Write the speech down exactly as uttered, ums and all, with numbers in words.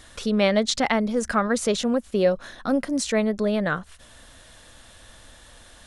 He managed to end his conversation with Theo unconstrainedly enough.